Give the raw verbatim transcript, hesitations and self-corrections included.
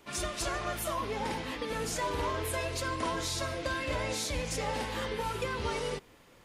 就这么走远，留下我在这陌生的人世界，我也为